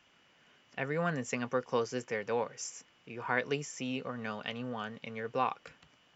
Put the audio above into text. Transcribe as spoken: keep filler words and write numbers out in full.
Everyone in Singapore closes their doors. You hardly see or know anyone in your block.